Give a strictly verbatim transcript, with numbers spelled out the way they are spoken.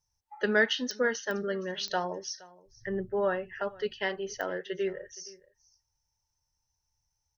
The merchants were assembling their stalls, and the boy helped a candy seller to do this.